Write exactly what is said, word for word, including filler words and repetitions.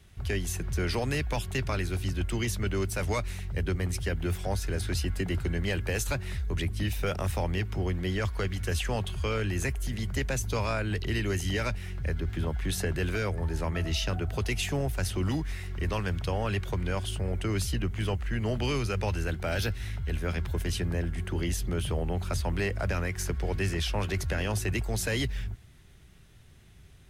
accueille cette journée portée par les offices de tourisme de Haute-Savoie, Domaine skiable de France et la Société d'économie alpestre. Objectif, informer pour une meilleure cohabitation entre les activités pastorales et les loisirs. De plus en plus d'éleveurs ont désormais des chiens de protection face aux loups et dans le même temps, les promeneurs sont eux aussi de plus en plus nombreux aux abords des alpages. Éleveurs et professionnels du tourisme seront donc rassemblés à Bernex pour des échanges d'expériences et des conseils.